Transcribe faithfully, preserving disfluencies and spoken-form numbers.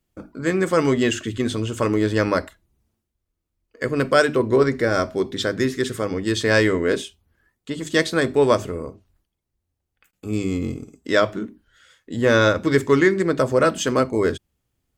δεν είναι εφαρμογές που ξεκίνησαν ως εφαρμογές για Mac. Έχουν πάρει τον κώδικα από τις αντίστοιχες εφαρμογές σε iOS και έχει φτιάξει ένα υπόβαθρο η, η Apple για, που διευκολύνει τη μεταφορά του σε macOS.